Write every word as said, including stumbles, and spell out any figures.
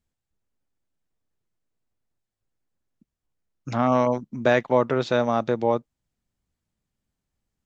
हाँ back waters है वहाँ पे बहुत।